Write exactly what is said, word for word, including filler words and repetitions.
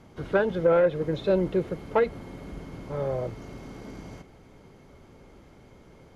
The friends of ours we're going to send them to for pipe uh,